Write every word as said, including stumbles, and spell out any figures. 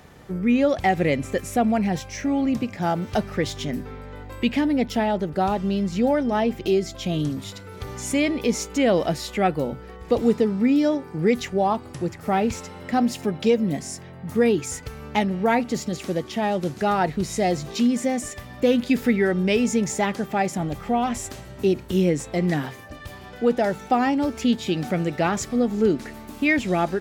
real evidence that someone has truly become a Christian. Becoming a child of God means your life is changed. Sin is still a struggle, but with a real, rich walk with Christ comes forgiveness, grace, and righteousness for the child of God who says, Jesus, thank you for your amazing sacrifice on the cross. It is enough. With our final teaching from the Gospel of Luke, here's Robert